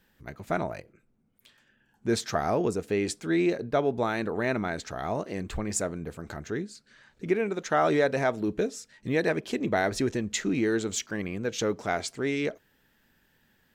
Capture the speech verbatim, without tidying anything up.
mycophenolate. This trial was a phase three double-blind randomized trial in twenty-seven different countries. To get into the trial, you had to have lupus, and you had to have a kidney biopsy within two years of screening that showed class three.